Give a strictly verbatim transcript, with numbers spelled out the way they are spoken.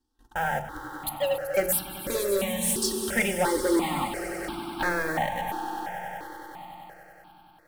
Uh, it's being used pretty widely now. Uh,